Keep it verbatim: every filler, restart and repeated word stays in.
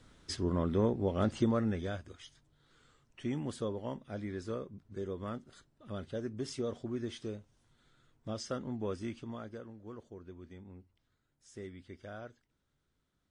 رونالدو واقعا تیم ما رو نگه داشت. تو این مسابقه هم علیرضا بیرانوند عملکرد بسیار خوبی داشته. مثلا اون بازی که ما اگر اون گل خورده بودیم، اون سیوی که کرد،